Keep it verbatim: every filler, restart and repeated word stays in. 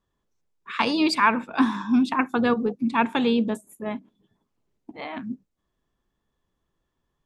حقيقي مش عارفة. مش عارفة اجاوبك، مش عارفة ليه، بس آه،